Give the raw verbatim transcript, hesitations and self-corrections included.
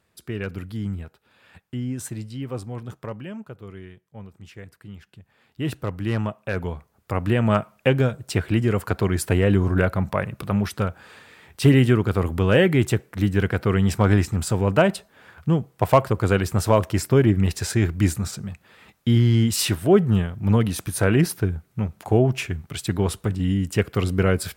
успели, а другие нет. И среди возможных проблем, которые он отмечает в книжке, есть проблема эго. Проблема эго тех лидеров, которые стояли у руля компании. Потому что те лидеры, у которых было эго, и те лидеры, которые не смогли с ним совладать, ну, по факту оказались на свалке истории вместе с их бизнесами. И сегодня многие специалисты, ну, коучи, прости господи, и те, кто разбирается в